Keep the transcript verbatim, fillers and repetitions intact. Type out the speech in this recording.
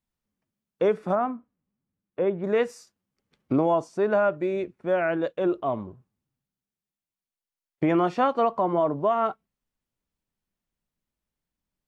افهم، اجلس، نوصلها بفعل الأمر. في نشاط رقم أربعة